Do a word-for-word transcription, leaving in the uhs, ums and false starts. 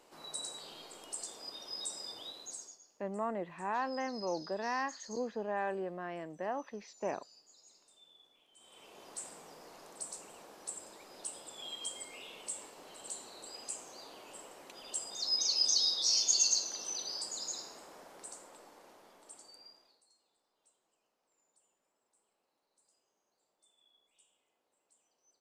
In man út Haarlem wol graach húsruilje mei in Belgysk stel.